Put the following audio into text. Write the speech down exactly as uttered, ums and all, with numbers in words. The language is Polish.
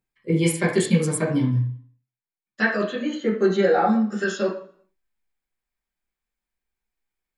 jest faktycznie uzasadniony. Tak, oczywiście podzielam. Zresztą